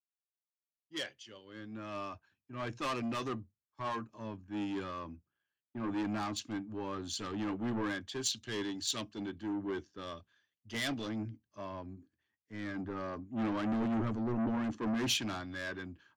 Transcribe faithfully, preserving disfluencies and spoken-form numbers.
Yeah, Joe, and uh, you know, I thought another part of the um, you know the announcement was uh, you know we were anticipating something to do with uh, gambling, um, and uh, you know I know you have a little more information on that, and